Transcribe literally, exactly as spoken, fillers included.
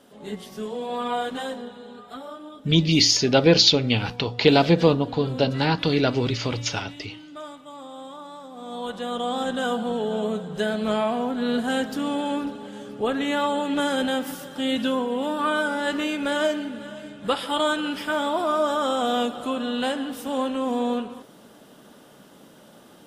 Mi disse d'aver sognato che l'avevano condannato ai lavori forzati.